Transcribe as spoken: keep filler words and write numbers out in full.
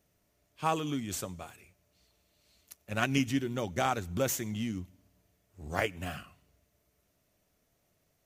Hallelujah, somebody. And I need you to know God is blessing you right now.